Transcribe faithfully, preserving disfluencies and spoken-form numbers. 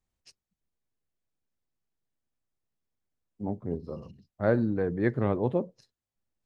ممكن يتدرب. هل بيكره القطط؟